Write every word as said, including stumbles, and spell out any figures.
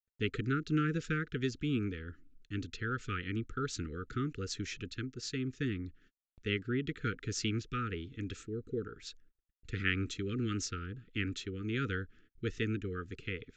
They could not deny the fact of his being there, and to terrify any person or accomplice who should attempt the same thing, they agreed to cut Cassim's body into four quarters, to hang two on one side and two on the other within the door of the cave.